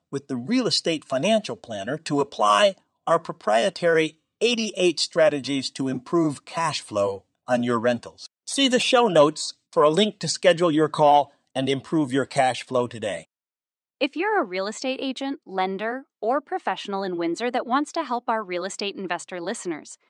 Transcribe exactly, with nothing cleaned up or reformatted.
with the Real Estate Financial Planner to apply our proprietary eighty-eight strategies to improve cash flow on your rentals. See the show notes for a link to schedule your call and improve your cash flow today. If you're a real estate agent, lender, or professional in Windsor that wants to help our real estate investor listeners,